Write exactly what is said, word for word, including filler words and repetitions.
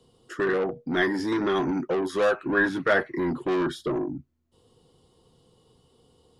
Trail, Magazine Mountain, Ozark, Razorback, and Cornerstone.